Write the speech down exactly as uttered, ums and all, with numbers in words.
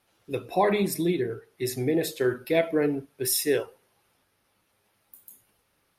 The party's leader is Minister Gebran Bassil.